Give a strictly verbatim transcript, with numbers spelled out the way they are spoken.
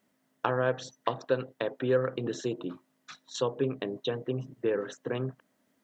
Arabs often appear in the city, shopping and chanting their strength.